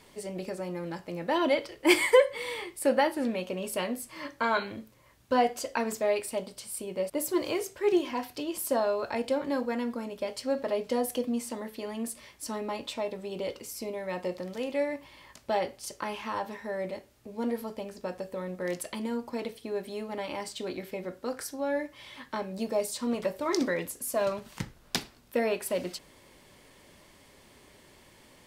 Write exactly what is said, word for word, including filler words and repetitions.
And because I know nothing about it, so that doesn't make any sense. Um, but I was very excited to see this. This one is pretty hefty, so I don't know when I'm going to get to it, but it does give me summer feelings, so I might try to read it sooner rather than later. But I have heard wonderful things about The Thornbirds. I know quite a few of you, when I asked you what your favorite books were, um, you guys told me The Thornbirds, so very excited to